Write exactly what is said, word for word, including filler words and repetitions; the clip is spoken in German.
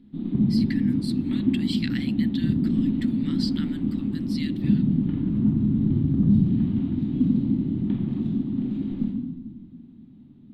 Sie können somit durch geeignete Korrekturmaßnahmen kompensiert werden.